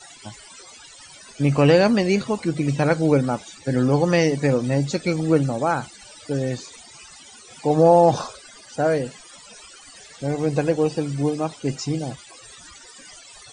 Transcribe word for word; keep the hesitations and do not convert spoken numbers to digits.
Mi colega me dijo que utilizara Google Maps, pero luego me, pero me ha dicho que Google no va. Entonces, ¿cómo? ¿Sabes? Tengo que preguntarle cuál es el Google Maps de China.